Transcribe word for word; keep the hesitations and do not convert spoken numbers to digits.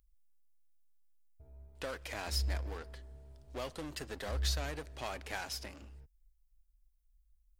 Darkcast Network. Welcome to the dark side of podcasting.